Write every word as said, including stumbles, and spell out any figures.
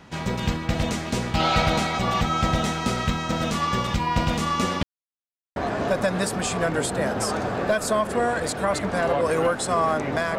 That then this machine understands. That software is cross-compatible. It works on Mac,